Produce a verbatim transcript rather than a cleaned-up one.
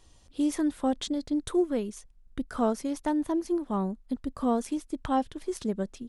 He is unfortunate in two ways, because he has done something wrong and because he is deprived of his liberty.